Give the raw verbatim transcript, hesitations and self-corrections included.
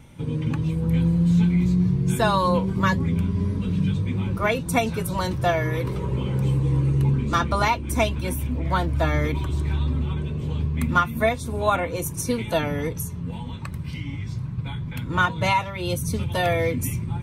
So my gray tank is one third. My black tank is one third. My fresh water is two thirds. My battery is two thirds.